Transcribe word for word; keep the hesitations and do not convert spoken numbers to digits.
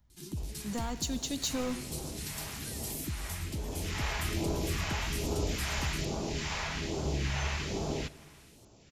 Да, чу-чу-чу.